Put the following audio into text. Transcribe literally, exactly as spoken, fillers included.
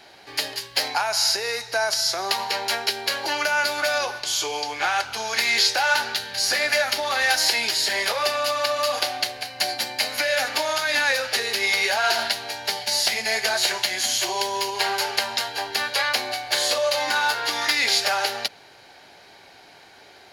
Aceitação. Urarurô, sou naturista, sem vergonha sim, senhor. Vergonha eu teria, se negasse o que sou.